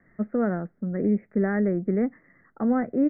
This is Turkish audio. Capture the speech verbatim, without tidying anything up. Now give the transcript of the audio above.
var aslında ilişkilerle ilgili. Ama ilk